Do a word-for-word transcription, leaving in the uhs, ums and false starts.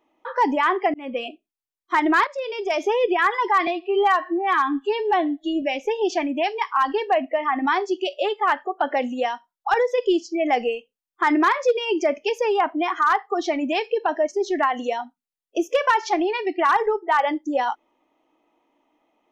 का ध्यान करने दें। हनुमान जी ने जैसे ही ध्यान लगाने के लिए अपने आंखें बंद की, वैसे ही शनिदेव ने आगे बढ़कर हनुमान जी के एक हाथ को पकड़ लिया और उसे खींचने लगे। हनुमान जी ने एक झटके से ही अपने हाथ को शनिदेव की पकड़ से छुड़ा लिया। इसके बाद शनि ने विकराल रूप धारण किया